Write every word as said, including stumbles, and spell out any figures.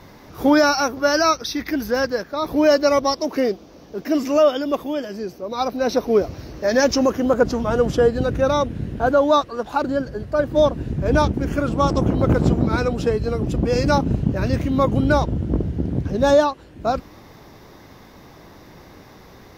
خويا اقباله شي كنز هذاك اخويا هذا راه باطو كاين الكنز الله اعلم اخويا العزيز ما عرفناش اخويا. يعني هانتوما كما كتشوفوا معنا مشاهدينا الكرام هذا هو البحر ديال الطيفور هنا في خرج باطو كما كتشوفوا معنا مشاهدينا متبعينا. يعني كما قلنا هنايا